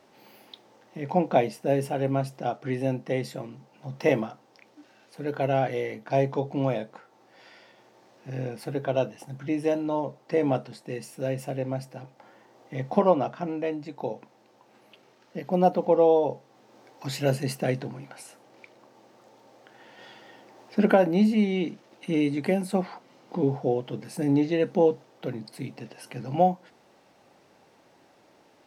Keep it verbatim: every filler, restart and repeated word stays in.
今回出題されましたプレゼンテーションのテーマ、それから外国語訳、それからですね、プレゼンのテーマとして出題されましたコロナ関連事項、こんなところをお知らせしたいと思います。それから二次受験速報とですね、二次レポートについてですけども、